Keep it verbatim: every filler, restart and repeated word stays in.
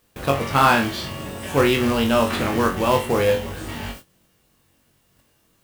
a couple times before you even really know if it's going to work well for you.